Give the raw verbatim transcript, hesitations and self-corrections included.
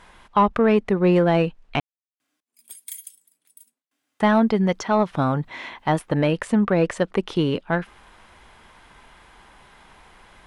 Operate the relay and sound in the telephone as the makes and breaks of the key are